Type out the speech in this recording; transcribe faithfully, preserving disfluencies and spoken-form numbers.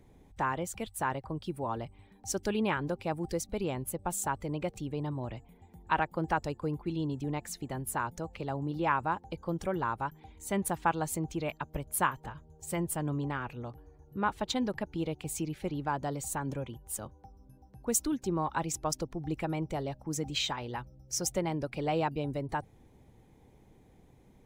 e scherzare con chi vuole, sottolineando che ha avuto esperienze passate negative in amore. Ha raccontato ai coinquilini di un ex fidanzato che la umiliava e controllava senza farla sentire apprezzata, senza nominarlo, ma facendo capire che si riferiva ad Alessandro Rizzo. Quest'ultimo ha risposto pubblicamente alle accuse di Shaila, sostenendo che lei abbia inventato